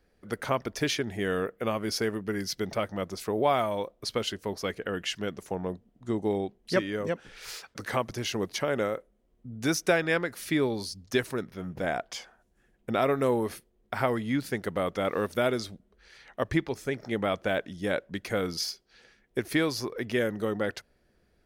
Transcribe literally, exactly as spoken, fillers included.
The competition here, and obviously everybody's been talking about this for a while, especially folks like Eric Schmidt, the former Google C E O, yep, yep. the competition with China, this dynamic feels different than that. And I don't know if how you think about that, or if that is, are people thinking about that yet? Because it feels, again, going back to